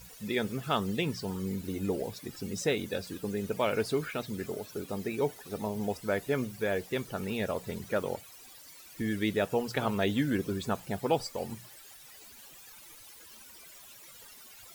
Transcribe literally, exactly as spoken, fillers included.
det är inte en handling som blir låst liksom i sig dessutom. Det är inte bara resurserna som blir låsta, utan det är också att man måste verkligen, verkligen planera och tänka då. Hur vill jag att de ska hamna i djuret och hur snabbt kan jag få loss dem?